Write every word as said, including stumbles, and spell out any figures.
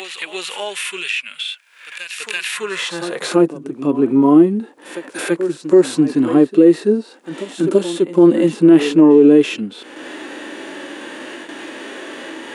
It was all foolishness. But that foolishness excited the public mind, affected persons in high places, and touched upon international relations.